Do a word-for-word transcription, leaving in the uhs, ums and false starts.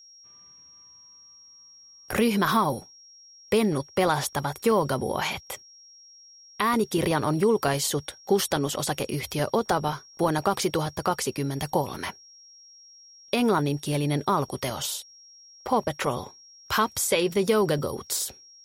Ryhmä Hau. Pennut pelastavat joogavuohet. Äänikirjan on julkaissut kustannusosakeyhtiö Otava vuonna kaksituhattakaksikymmentäkolme. Englanninkielinen alkuteos. Paw Patrol. Pup Save the Yoga Goats.